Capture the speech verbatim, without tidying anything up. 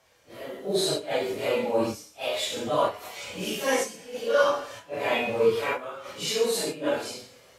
And also gave the Game Boys extra life. If you fancy picking up a Game Boy camera, you should also be noting